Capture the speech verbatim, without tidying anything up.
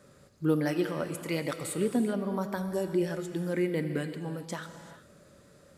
Belum lagi kalau istri ada kesulitan dalam rumah tangga, dia harus dengerin dan bantu memecahkan.